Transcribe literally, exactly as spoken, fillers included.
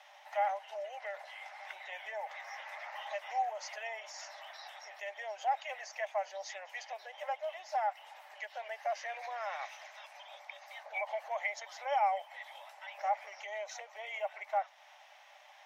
carro do Uber, entendeu? É duas, três, entendeu? Já que eles querem fazer um serviço, então tem que legalizar, porque também está sendo uma, uma concorrência desleal, tá? Porque você vê aí aplicar